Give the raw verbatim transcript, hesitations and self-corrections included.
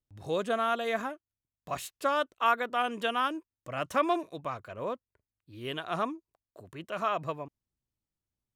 भोजनालयः पश्चात् आगतान् जनान् प्रथमम् उपाकरोत्, येन अहं कुपितः अभवम्।